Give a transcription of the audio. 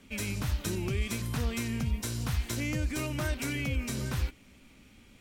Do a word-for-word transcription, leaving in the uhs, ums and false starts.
Waiting for you, you girl, my dream.